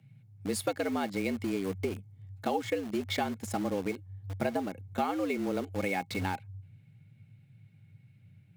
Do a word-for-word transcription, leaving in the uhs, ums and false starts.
விஸ்வகர்மா ஜெயந்தியையொட்டி கௌஷல் தீக்ஷாந்த் சமரோவில் பிரதமர் காணொலி மூலம் உரையாற்றினார்.